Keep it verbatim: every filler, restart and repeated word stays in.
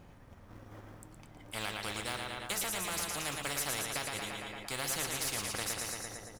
En la actualidad es además una empresa de catering que da servicio a empresas.